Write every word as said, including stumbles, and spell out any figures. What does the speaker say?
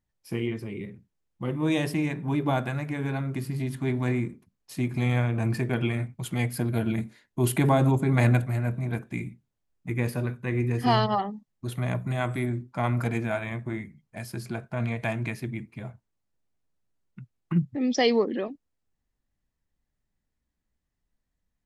सही है सही है। बट वही ऐसे ही वही बात है ना कि अगर हम किसी चीज़ को एक बार सीख लें या ढंग से कर लें, उसमें एक्सेल कर लें, तो उसके बाद वो फिर मेहनत मेहनत नहीं लगती। एक ऐसा लगता है कि जैसे हाँ हाँ। उसमें अपने आप ही काम करे जा रहे हैं, कोई ऐसे लगता नहीं है टाइम कैसे बीत गया। तुम सही बोल रहे हो।